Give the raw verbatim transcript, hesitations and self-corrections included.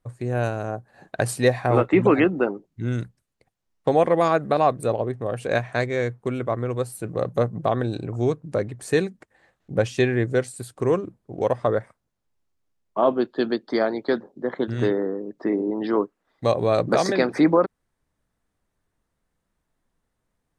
وفيها أسلحة وكل لطيفة حاجة. جدا. مم. فمرة بعد بلعب زي العبيط، ما بعملش أي حاجة، كل اللي بعمله بس ب... ب... بعمل فوت، بجيب سلك، بشتري ريفرس سكرول وأروح أبيعها. اه بت, بت يعني كده داخل ت... مم. تنجوي. ب... ب... بس كان بعمل. في برضه